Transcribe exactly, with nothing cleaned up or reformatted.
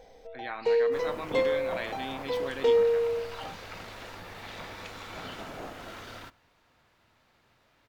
พยายามนะครับไม่ทราบว่ามีเรื่องอะไรให้ให้ช่วยได้อีกนะครับ